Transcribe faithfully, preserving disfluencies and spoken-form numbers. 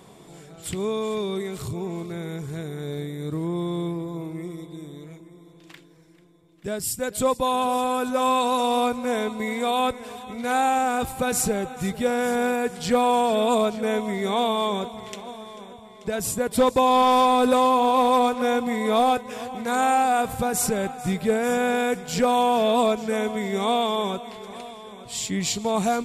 توی خونه رو میگیره، دست تو بالا نمیاد، نفست دیگه جا نمیاد. دست تو بالا نمیاد، نفست دیگه جا نمیاد. شیش ماه